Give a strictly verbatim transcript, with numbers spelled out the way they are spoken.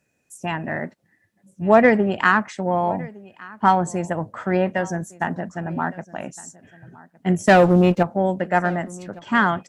standard. What are the actual policies that will create those incentives in the marketplace? And so we need to hold the governments to account